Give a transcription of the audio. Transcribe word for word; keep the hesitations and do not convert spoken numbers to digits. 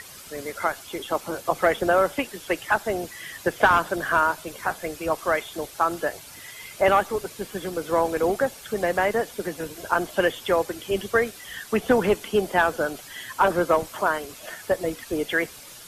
in the Christchurch op- operation. They were effectively cutting the staff in half and cutting the operational funding. And I thought this decision was wrong in August when they made it, because it was an unfinished job in Canterbury. We still have ten thousand unresolved claims that need to be addressed